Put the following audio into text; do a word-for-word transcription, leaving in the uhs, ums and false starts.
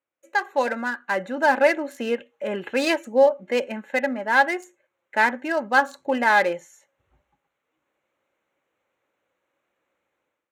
Esta forma ayuda a reducir el riesgo de enfermedades cardiovasculares.